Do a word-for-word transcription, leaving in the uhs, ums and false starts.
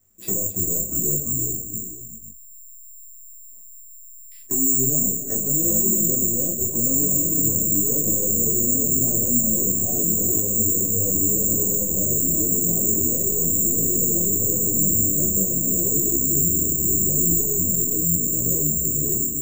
Y bueno, el comité de seguridad, el